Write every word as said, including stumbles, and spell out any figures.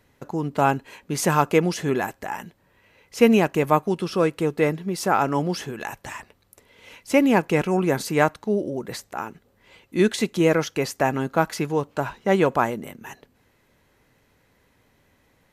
kuntaan, missä hakemus hylätään. Sen jälkeen vakuutusoikeuteen, missä anomus hylätään. Sen jälkeen ruljanssi jatkuu uudestaan. Yksi kierros kestää noin kaksi vuotta ja jopa enemmän.